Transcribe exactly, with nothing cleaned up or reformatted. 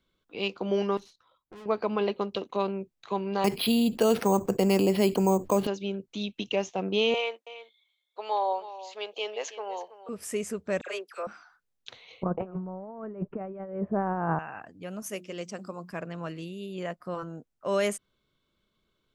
eh, como unos un guacamole con, to- con, con nachitos, como para tenerles ahí como cosas bien típicas también, como, si me entiendes, como... Uf, sí, súper rico. Guacamole, que haya de esa, yo no sé, que le echan como carne molida con, o es